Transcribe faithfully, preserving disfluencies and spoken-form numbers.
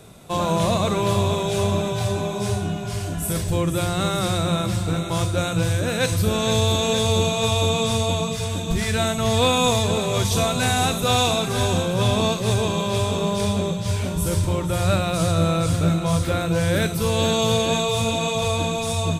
سپردم به مادر تو پیرن و شال عذارو سپردم به مادر تو